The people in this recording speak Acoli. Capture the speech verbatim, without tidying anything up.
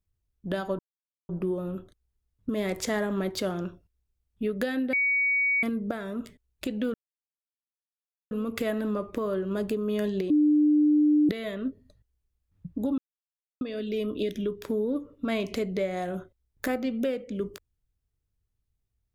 dok odwong me acata macon Uganda Bank ki dul mukene mapol ma gimiyo lim den gumiyo lim it lupur ma ite dero kadi bed lupur